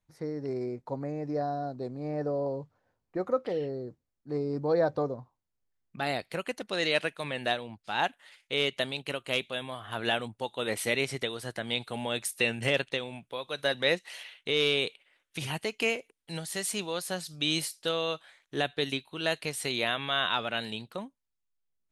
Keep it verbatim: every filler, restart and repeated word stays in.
Sí, de comedia, de miedo. Yo creo que le voy a todo. Vaya, creo que te podría recomendar un par. Eh, también creo que ahí podemos hablar un poco de series, si te gusta también cómo extenderte un poco, tal vez. Eh, Fíjate que no sé si vos has visto la película que se llama Abraham Lincoln.